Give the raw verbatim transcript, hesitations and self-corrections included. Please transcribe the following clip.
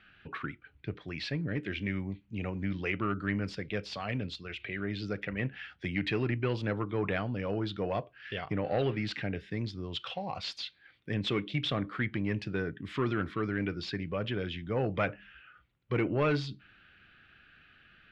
creep to policing, right? There's new, you know, new labor agreements that get signed, and so there's pay raises that come in. The utility bills never go down; they always go up. Yeah. You know, all of these kind of things, those costs, and so it keeps on creeping into the further and further into the city budget as you go. But, but it was.